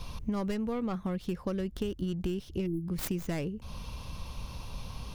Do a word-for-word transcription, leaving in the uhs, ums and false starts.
নৱেম্বৰ মাহৰ শেষলৈকে ই দেশ এৰি গুচি যায়।